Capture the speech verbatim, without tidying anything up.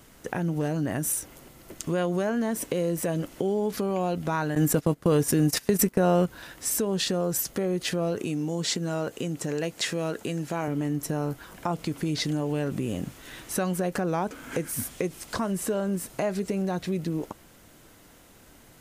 and wellness. Well, wellness is an overall balance of a person's physical, social, spiritual, emotional, intellectual, environmental, occupational well-being. Sounds like a lot. It's it concerns everything that we do